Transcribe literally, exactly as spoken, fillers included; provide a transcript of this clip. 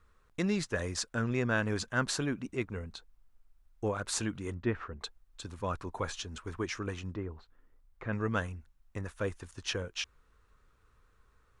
In these days, only a man who is absolutely ignorant or absolutely indifferent to the vital questions with which religion deals can remain in the faith of the Church.